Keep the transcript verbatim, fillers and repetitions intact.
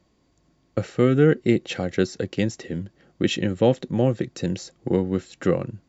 A further eight charges against him, which involved more victims, were withdrawn.